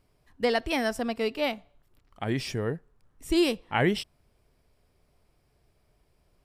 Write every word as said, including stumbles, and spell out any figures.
de la tienda se me quedó y ¿qué? Are you sure? Sí. Are you sure?